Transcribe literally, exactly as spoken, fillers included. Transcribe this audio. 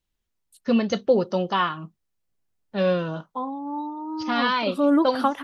คือมันจะปูดตรงกลางเอออ๋อใช่คือลูตรงกเขาท